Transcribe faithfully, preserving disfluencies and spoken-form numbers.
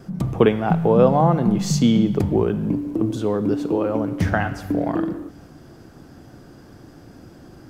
putting that oil on, and you see the wood absorb this oil and transform.